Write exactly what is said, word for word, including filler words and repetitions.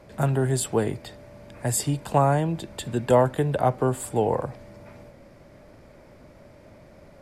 under his weight as he climbed to the darkened upper floor.